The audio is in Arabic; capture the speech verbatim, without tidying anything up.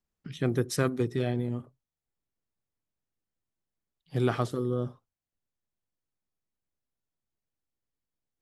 عشان تتثبت يعني. اه. ايه اللي حصل بقى؟